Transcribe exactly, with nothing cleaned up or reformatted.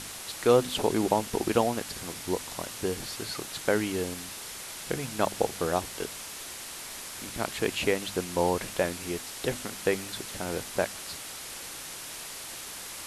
It's good, it's what we want, but we don't want it to kind of look like this. This looks very, um, very not what we're after. You can actually change the mode down here to different things which kind of affect